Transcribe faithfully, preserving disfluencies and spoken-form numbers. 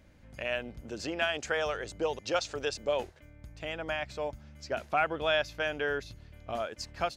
And the Z nine trailer is built just for this boat. Tandem axle, it's got fiberglass fenders, uh, it's custom